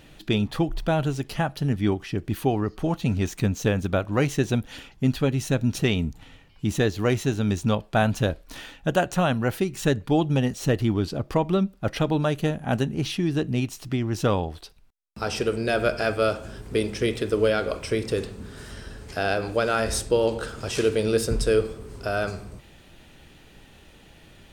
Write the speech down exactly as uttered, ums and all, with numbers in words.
being talked about as a captain of Yorkshire before reporting his concerns about racism in twenty seventeen. He says racism is not banter. At that time, Rafiq said board minutes said he was a problem, a troublemaker and an issue that needs to be resolved. I should have never ever been treated the way I got treated. Um, when I spoke, I should have been listened to. Um,